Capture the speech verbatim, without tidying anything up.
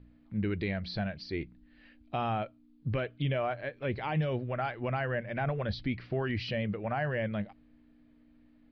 into a damn Senate seat. Uh, but, you know, I, like I know when I when I ran, and I don't want to speak for you, Shane, but when I ran, like,